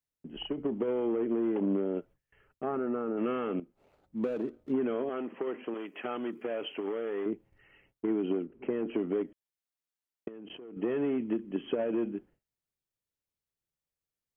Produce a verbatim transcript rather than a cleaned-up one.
the Super Bowl lately, and uh, on and on and on. But, you know, unfortunately, Tommy passed away. He was a cancer victim. And so Denny d- decided